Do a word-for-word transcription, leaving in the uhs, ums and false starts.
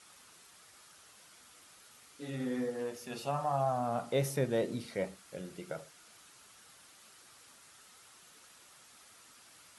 Eh, se llama S D I G, el ticker.